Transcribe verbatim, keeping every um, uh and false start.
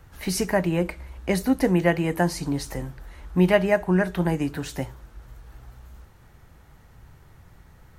Fisikariek ez dute mirarietan sinesten, mirariak ulertu nahi dituzte.